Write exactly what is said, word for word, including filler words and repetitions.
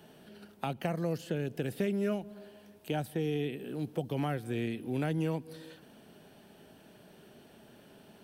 a Carlos Treceño, que hace un poco más de un año